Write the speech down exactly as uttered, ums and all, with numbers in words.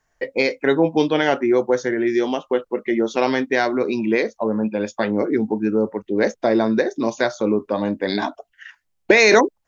Eh, creo que un punto negativo puede ser el idioma, pues porque yo solamente hablo inglés, obviamente el español y un poquito de portugués, tailandés, no sé absolutamente nada. Pero